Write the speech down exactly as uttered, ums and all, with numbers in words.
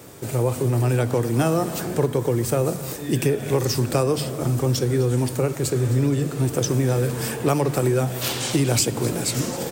Se trabaja de una manera coordinada, protocolizada y que los resultados han conseguido demostrar que se disminuye con estas unidades la mortalidad y las secuelas.